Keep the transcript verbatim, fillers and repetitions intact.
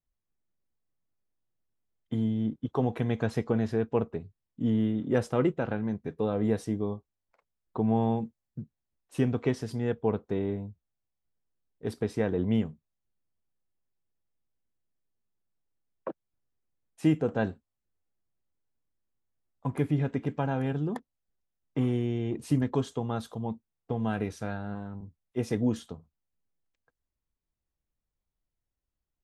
y, y como que me casé con ese deporte. Y, y hasta ahorita realmente todavía sigo como siento que ese es mi deporte especial, el mío. Sí, total. Aunque fíjate que para verlo, eh, sí me costó más como tomar esa, ese gusto.